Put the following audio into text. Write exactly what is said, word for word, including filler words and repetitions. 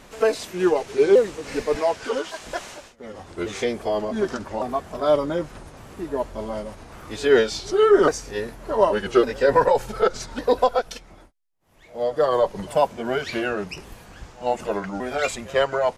Best view up there with your binoculars. You can climb up. You can climb up the ladder, Nev. You go up the ladder. You serious? Serious? Yeah. Come on. We can turn the camera off first if you like. Well, I'm going up on the top of the roof here, and I've got a reversing camera up